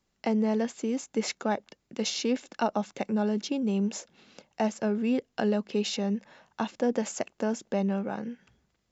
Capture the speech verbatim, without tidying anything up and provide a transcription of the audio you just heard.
analysis described the shift out of technology names as A reallocation after the sector's banner run